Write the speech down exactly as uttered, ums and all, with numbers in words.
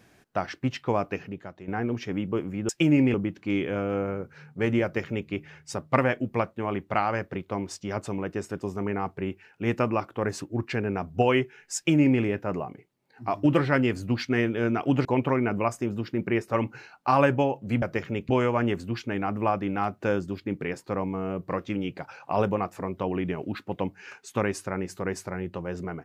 tá špičková technika, tie najnovšie výdobytky s inými výdobytky e, vedy a techniky sa prvé uplatňovali práve pri tom stíhacom letectve, to znamená pri lietadlách, ktoré sú určené na boj s inými lietadlami. A udržanie vzdušnej, na udrž- kontroly nad vlastným vzdušným priestorom alebo výbava technik, bojovanie vzdušnej nadvlády nad vzdušným priestorom protivníka alebo nad frontovou líniou. Už potom z ktorej strany, z ktorej strany to vezmeme.